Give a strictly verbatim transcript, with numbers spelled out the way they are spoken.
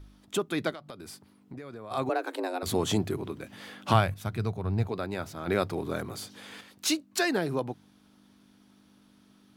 ちょっと痛かったです。ではではあぐらかきながら送信ということで、はい、酒どころ猫だにゃーさんありがとうございます。ちっちゃいナイフは僕